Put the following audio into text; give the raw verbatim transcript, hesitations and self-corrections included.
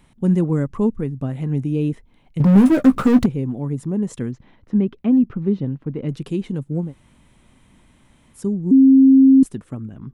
when they were appropriated by Henry the Eighth, it never occurred to him or his ministers to make any provision for the education of women. So wrested from them.